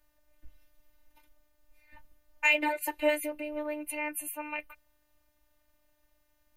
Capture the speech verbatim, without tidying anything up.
I don't suppose you'll be willing to answer some of my questions.